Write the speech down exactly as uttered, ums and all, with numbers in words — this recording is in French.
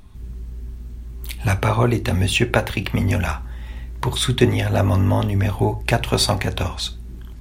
La parole est à Monsieur Patrick Mignola, pour soutenir l'amendement numéro quatre cent quatorze.